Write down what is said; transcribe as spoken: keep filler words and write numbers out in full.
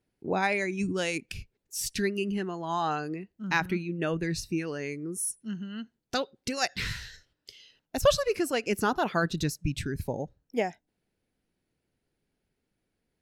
why are you like stringing him along mm-hmm. after you know there's feelings? Mm-hmm. Don't do it. Especially because like it's not that hard to just be truthful. Yeah.